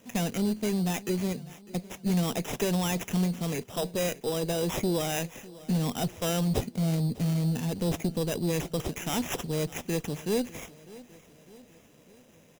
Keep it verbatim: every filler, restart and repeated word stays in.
found anything that isn't, you know, externalized coming from a pulpit or those who are, you know, affirmed and, and uh, those people that we are supposed to trust with spiritual food.